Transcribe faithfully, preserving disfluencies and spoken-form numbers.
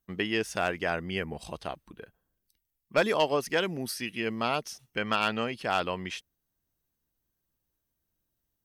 به سرگرمی مخاطب بوده. ولی آغازگر موسیقی متن به معنایی که الان میشه